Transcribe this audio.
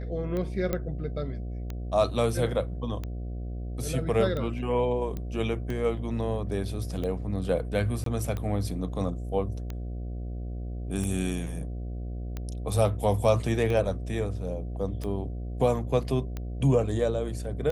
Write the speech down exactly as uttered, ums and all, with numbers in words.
o no cierra completamente. Ah, la bisagra, bueno, sí, La por bisagra. ejemplo, yo, yo le pido alguno de esos teléfonos, ya, ya que usted me está convenciendo con el Fold, eh, o sea, ¿cu- ¿cuánto hay de garantía? O sea, ¿cuánto, cuán- cuánto duraría la bisagra?